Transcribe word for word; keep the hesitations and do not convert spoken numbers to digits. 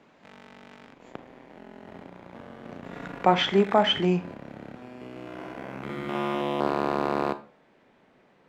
пошли пошли